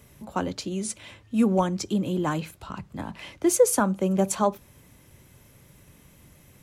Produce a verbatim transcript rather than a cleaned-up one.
qualities you want in a life partner. This is something that's helpful